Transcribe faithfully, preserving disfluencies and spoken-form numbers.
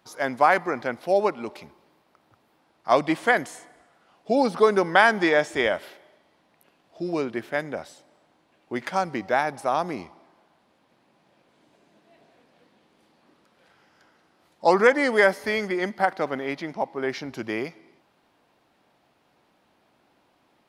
and vibrant and forward-looking. Our defense. Who is going to man the S A F? Who will defend us? We can't be Dad's army. Already we are seeing the impact of an aging population today.